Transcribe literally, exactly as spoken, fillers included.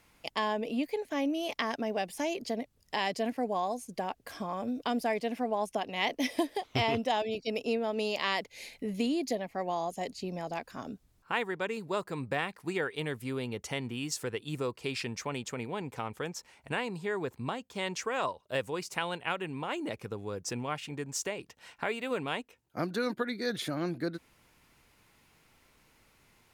Um, you can find me at my website, Jen uh, jennifer walls dot com. I'm sorry, jennifer walls dot net. And, um, you can email me at the jennifer walls at gmail dot com. Hi, everybody. Welcome back. We are interviewing attendees for the eVocation twenty twenty-one conference, and I am here with Mike Cantrell, a voice talent out in my neck of the woods in Washington State. How are you doing, Mike? I'm doing pretty good, Sean. Good to